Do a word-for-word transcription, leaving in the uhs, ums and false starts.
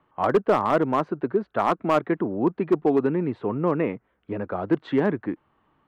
அடுத்த ஆறு மாசத்துக்கு ஸ்டாக் மார்க்கெட் ஊத்திக்க போகுதுன்னு நீ சொன்னோனே எனக்கு அதிர்ச்சியா இருக்கு.